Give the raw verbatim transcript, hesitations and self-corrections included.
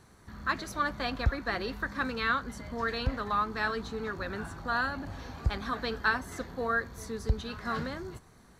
I just want to thank everybody for coming out and supporting the Long Valley Junior Women's Club and helping us support Susan G. Komins.